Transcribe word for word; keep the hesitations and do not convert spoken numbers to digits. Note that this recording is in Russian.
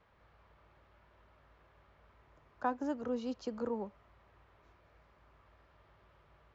как загрузить игру